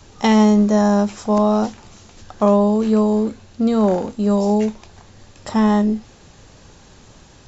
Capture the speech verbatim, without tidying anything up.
and uh, for all you know you can